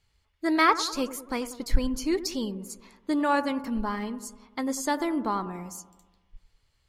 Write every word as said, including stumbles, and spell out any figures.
The match takes place between two teams, the Northern Combines and the Southern Bombers.